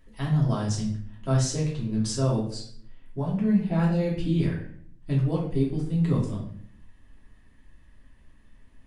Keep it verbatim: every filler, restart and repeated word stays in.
analyzing, dissecting themselves, wondering how they appear and what people think of them.